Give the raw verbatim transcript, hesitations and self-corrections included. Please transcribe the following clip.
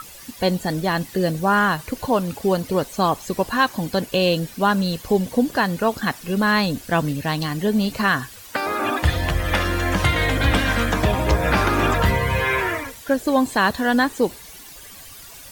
เป็นสัญญาณเตือนว่าทุกคนควรตรวจสอบสุขภาพของตนเองว่ามีภูมิคุ้มกันโรคหัดหรือไม่เรามีรายงานเรื่องนี้ค่ะกระทรวงสาธารณสุข